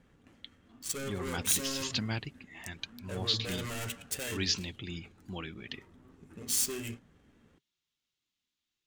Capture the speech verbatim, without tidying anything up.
You're mentally systematic and mostly reasonably motivated. Let's see.